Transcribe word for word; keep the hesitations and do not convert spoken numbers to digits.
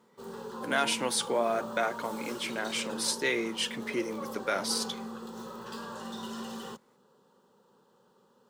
The national squad back on the international stage competing with the best.